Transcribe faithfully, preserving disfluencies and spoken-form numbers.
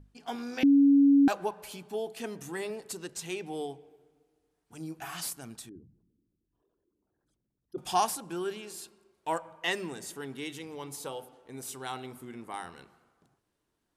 amazed at what people can bring to the table when you ask them to. The possibilities are endless for engaging oneself in the surrounding food environment.